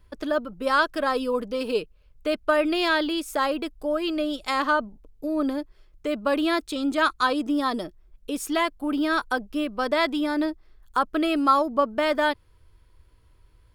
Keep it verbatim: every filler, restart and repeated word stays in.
मतलब ब्याह् कराई ओड़दे हे ते पढ़ने आह्‌ली साइड कोई नेईं ऐहा हून ते बड़ियां चेंजां आई दियां न इसलै कुड़ियां अग्गें बधै दियां न अपने माऊ बब्बै दा